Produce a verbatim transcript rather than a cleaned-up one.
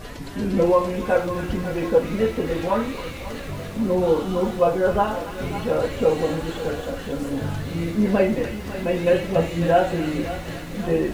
El meu amic Carlos Martínez Cabinet, de bon, no, no us va agradar, ja, ja ho vam descartar. I, i mai més, mai més la mirar de, de,